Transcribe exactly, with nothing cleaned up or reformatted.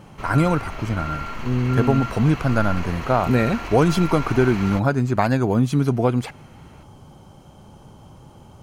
망형을 바꾸진 않아요. 음. 대법원 법리 판단하는 데니까 네. 원심권 그대로 인용하든지 만약에 원심에서 뭐가 좀 잡